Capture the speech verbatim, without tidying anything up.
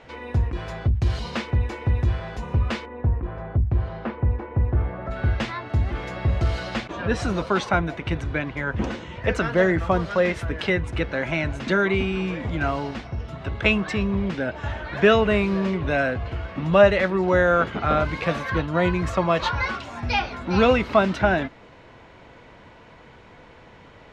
This is the first time that the kids have been here. It's a very fun place. The kids get their hands dirty, you know, the painting, the building, the mud everywhere uh, because it's been raining so much. Really fun time.